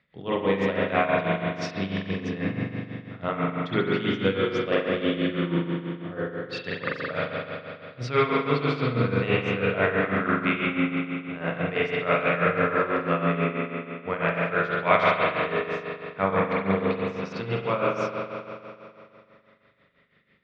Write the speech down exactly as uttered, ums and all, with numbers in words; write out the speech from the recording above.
little ways like that that you can sneak things in um, to appease those like me who are sticklers about it. And so those are some of the things that I remember being uh, amazed about that I remember loving when I first watched it, is how incredibly consistent it was.